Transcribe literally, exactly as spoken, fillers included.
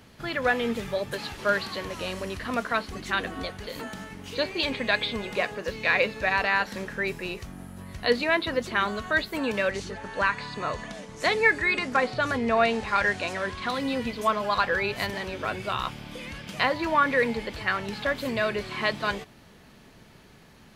To run into Vulpes first in the game when you come across the town of Nipton. Just the introduction you get for this guy is badass and creepy. As you enter the town, the first thing you notice is the black smoke. Then you're greeted by some annoying powder ganger telling you he's won a lottery, and then he runs off. As you wander into the town, you start to notice heads on